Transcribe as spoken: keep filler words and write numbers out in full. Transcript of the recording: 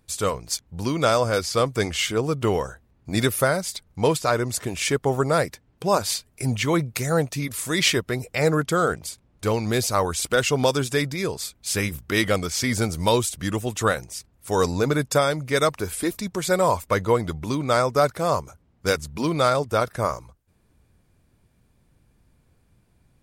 stones, Blue Nile has something she'll adore. Need it fast? Most items can ship overnight. Plus, enjoy guaranteed free shipping and returns. Don't miss our special Mother's Day deals. Save big on the season's most beautiful trends. For a limited time, get up to fifty percent off by going to Blue Nile dot com. That's Blue Nile dot com.